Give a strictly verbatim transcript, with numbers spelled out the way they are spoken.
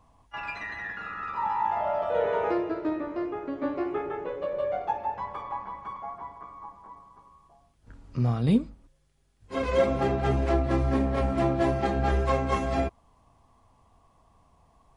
Molim?